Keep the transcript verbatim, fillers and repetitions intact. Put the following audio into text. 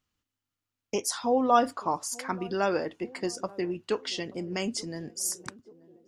Its whole life costs can be lowered because of the reduction in maintenance.